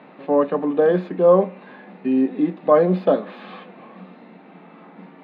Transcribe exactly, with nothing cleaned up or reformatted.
for a couple of days ago. He eat by himself.